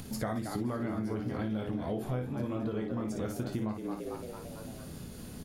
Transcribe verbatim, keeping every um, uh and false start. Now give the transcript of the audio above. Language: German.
uns gar nicht so lange an solchen Einleitungen aufhalten, sondern direkt mal ins erste Thema.